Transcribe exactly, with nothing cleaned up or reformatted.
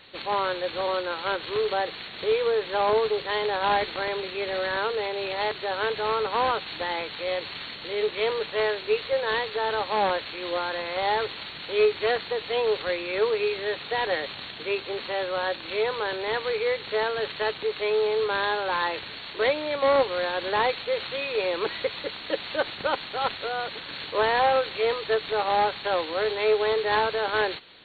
fond of going to hunting, but he was old and kind of hard for him to get around, and he had to hunt on horseback. And then Jim says, Deacon, I got a horse you ought to have. He's just the thing for you. He's a setter. Deacon says, well, Jim, I never heard tell of such a thing in my life. Bring him over. I'd like to see him. Well, Jim took the horse over, and they went out to hunt.